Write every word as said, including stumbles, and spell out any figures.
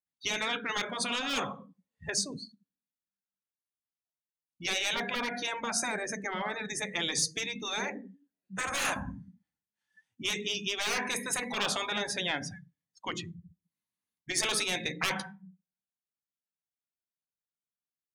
¿Quién era el primer consolador? Jesús. Y ahí él aclara quién va a ser ese que va a venir. Dice, el Espíritu de verdad. Y, y, y vean que este es el corazón de la enseñanza. Escuchen. Dice lo siguiente. ¿A,